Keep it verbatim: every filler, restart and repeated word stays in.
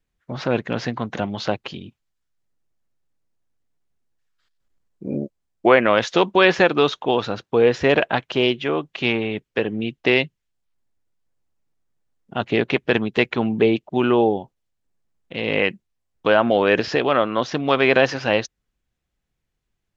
Vamos a ver qué nos encontramos aquí. Uh, Bueno, esto puede ser dos cosas. Puede ser aquello que permite, aquello que permite que un vehículo eh, pueda moverse. Bueno, no se mueve gracias a esto,